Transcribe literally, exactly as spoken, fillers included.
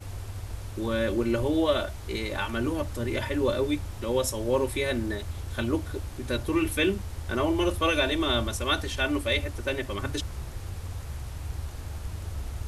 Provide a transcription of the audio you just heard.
واللي هو إيه، عملوها بطريقه حلوه قوي، اللي هو صوروا فيها ان خلوك انت طول الفيلم. انا اول مره اتفرج عليه ما ما سمعتش عنه في اي حته تانية، فما حدش